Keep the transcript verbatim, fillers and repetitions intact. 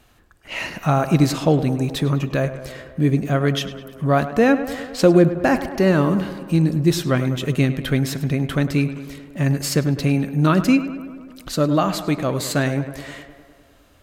Uh, it is holding the two hundred day moving average right there. So we're back down in this range again between seventeen twenty and seventeen ninety. So last week I was saying